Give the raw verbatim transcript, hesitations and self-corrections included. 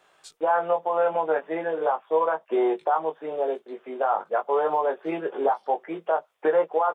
Ya no podemos decir las horas que estamos sin electricidad, ya podemos decir las poquitas tres, cuatro